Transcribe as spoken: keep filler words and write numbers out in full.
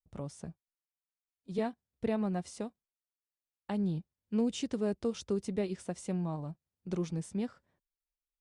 вопросы. Я, прямо на все? Они, но учитывая то, что у тебя их совсем мало, дружный смех,